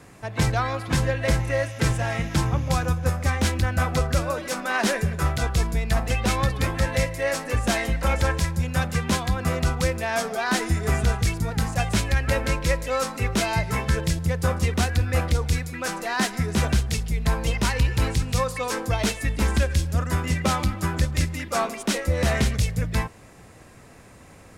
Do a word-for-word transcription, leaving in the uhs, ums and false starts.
I did dance with the latest design. I'm one of the kind and I will blow your mind. So come in at the dance with the latest design. Cause in the morning when I rise, small this a thing and then me get up the vibes. Get up the vibes to make you whip my ties. Looking at me eye is no surprise. It is a ruby bomb, the baby bomb stand.